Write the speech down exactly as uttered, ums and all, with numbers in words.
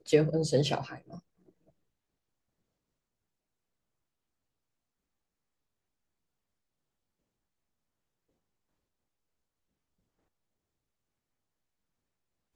结婚生小孩吗？